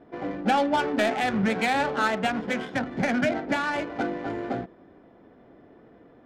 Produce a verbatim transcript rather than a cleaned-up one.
No wonder every girl I done fixed up every time.